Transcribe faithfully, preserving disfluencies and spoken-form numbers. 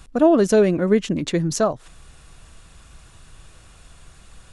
but all is owing originally to himself.